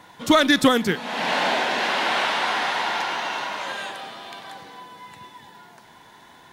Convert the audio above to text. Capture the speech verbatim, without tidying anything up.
twenty twenty.